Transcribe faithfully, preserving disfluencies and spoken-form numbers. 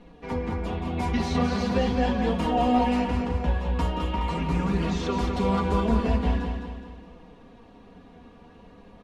Il sole sveglia il mio cuore col mio risorto amore.